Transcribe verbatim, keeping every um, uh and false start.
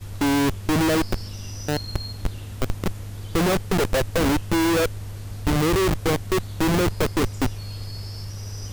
तो मैं आपको बताता हूँ कि मेरे